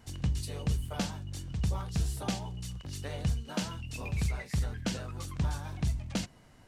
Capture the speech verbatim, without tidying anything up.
till we fry. Watch us all, stay alive, folks like some devil's pie.